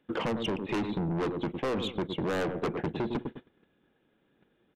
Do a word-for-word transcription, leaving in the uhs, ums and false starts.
consultation was the first which allowed the participants